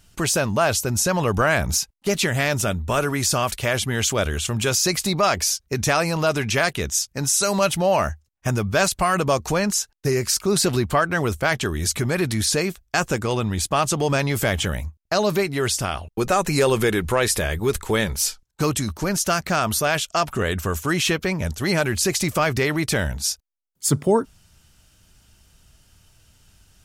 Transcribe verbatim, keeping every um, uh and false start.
percent less than similar brands. Get your hands on buttery soft cashmere sweaters from just sixty bucks, Italian leather jackets, and so much more. And the best part about Quince, they exclusively partner with factories committed to safe, ethical, and responsible manufacturing. Elevate your style without the elevated price tag with Quince. Go to quince.com slash upgrade for free shipping and three sixty-five day returns. Support